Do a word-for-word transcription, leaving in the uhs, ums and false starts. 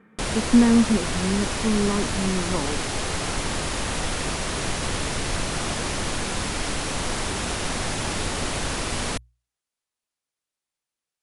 It's mounted and it's all lightning roll.